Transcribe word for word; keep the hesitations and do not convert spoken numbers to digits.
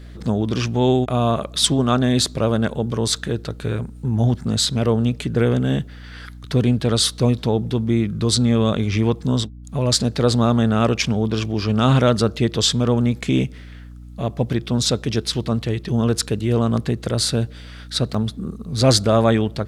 údržbou a sú na nej spravené obrovské také mohutné smerovníky drevené, ktorým teraz v tomto období doznieva ich životnosť. A vlastne teraz máme náročnú údržbu, že nahrádzať tieto smerovníky a popri tom sa, keďže sú tam tie umelecké diela na tej trase, sa tam zazdávajú, tak